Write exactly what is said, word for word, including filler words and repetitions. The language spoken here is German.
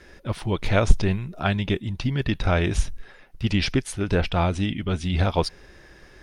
erfuhr Kerstin einige intime Details, die die Spitzel der Stasi über sie herausgaben.